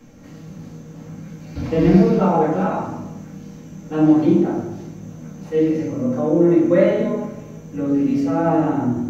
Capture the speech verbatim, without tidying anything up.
Tenemos la balaclava, la monita, el que se coloca uno en el cuello, lo utiliza